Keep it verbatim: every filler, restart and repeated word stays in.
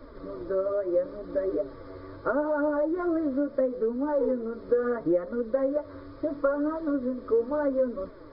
Ну да, я, ну да, я. А я лежу та й думаю, ну да, я, ну да, я. Все погано жінку маю, ну